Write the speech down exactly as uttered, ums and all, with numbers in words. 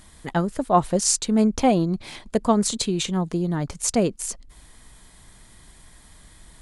an oath of office to maintain the Constitution of the United States.